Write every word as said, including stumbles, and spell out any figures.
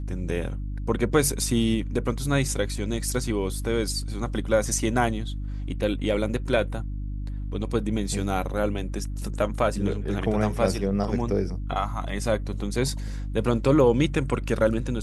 entender. Porque pues si de pronto es una distracción extra, si vos te ves, es una película de hace cien años y, tal, y hablan de plata, pues no puedes dimensionar realmente, es t- tan fácil, no es un El- el- Como pensamiento la tan fácil inflación como afectó un... eso. Ajá, exacto. Entonces, de pronto lo omiten porque realmente no